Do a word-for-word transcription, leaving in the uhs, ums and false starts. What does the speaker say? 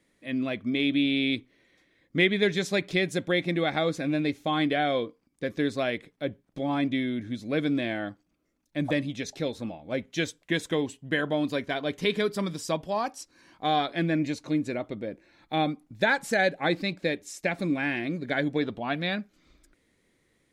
And like maybe maybe they're just like kids that break into a house and then they find out that there's like a blind dude who's living there, and then he just kills them all. Like just just goes bare bones like that. Like take out some of the subplots uh, and then just cleans it up a bit. Um, that said, I think that Stephen Lang, the guy who played the blind man,